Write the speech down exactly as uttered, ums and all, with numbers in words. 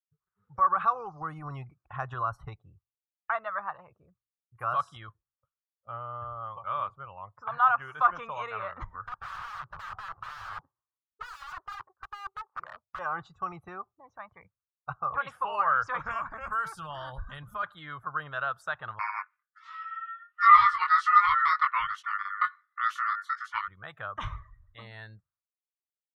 Barbara, how old were you when you had your last hickey? I never had a hickey. Gus? Fuck you. Uh, Fuck oh, you. It's been a long time. Because I'm not Dude, a fucking so idiot. Yeah, aren't you twenty-two? No, he's twenty-three. Oh. twenty-four. twenty-four. First of all, and fuck you for bringing that up. Second of all, do makeup, and